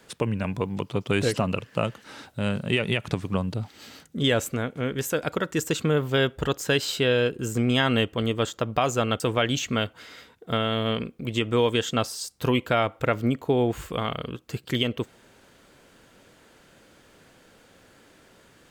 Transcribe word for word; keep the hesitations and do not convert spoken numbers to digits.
Wspominam, bo, bo to, to jest tak. standard, tak? Jak, jak to wygląda? Jasne. Wiesz co, akurat jesteśmy w procesie zmiany, ponieważ ta baza, na co waliśmy, gdzie było, wiesz, nas trójka prawników, tych klientów.